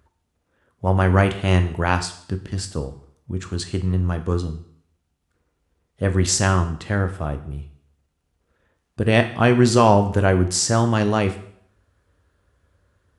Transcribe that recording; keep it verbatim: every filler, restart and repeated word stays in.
while my right hand grasped the pistol which was hidden in my bosom. Every sound terrified me, but I resolved that I would sell my life